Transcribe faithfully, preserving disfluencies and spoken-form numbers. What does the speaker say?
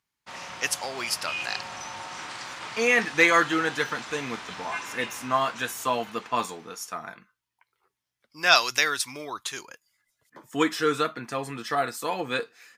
It's always done that. And they are doing a different thing with the boss. It's not just solve the puzzle this time. No, there's more to it. Voight shows up and tells him to try to solve it,